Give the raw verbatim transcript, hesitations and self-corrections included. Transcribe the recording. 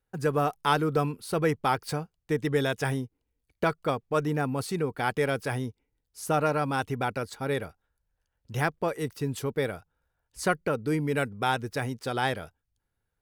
जब आलुदम सबै पाक्छ, त्यतिबेला चाहिँ टक्क पदिना मसिनो काटेर चाहिँ सरर माथिबाट छरेर ढ्याप्प एकछिन छोपेर सट्ट दुई मिनट बाद चाहिँ चलाएर